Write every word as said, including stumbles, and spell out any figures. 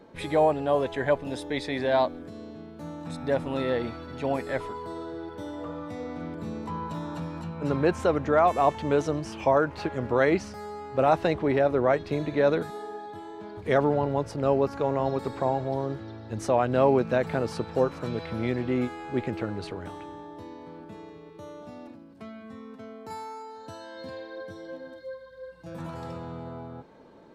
Keeps you going to know that you're helping the species out. It's definitely a joint effort. In the midst of a drought, optimism's hard to embrace, but I think we have the right team together. Everyone wants to know what's going on with the pronghorn, and so I know with that kind of support from the community, we can turn this around.